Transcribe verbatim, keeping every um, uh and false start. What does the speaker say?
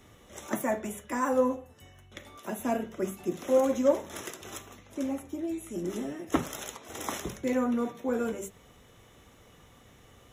asar pescado, asar pues de pollo. Te las quiero enseñar, pero no puedo decir.